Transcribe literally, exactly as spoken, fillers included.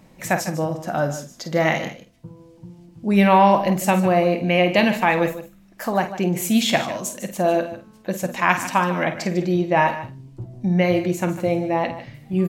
accessible to us today. We all, in some way, may identify with collecting seashells. It's a it's a pastime or activity that may be something that you